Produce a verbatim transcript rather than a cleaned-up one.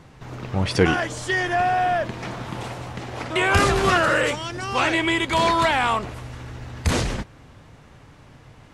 もう一人。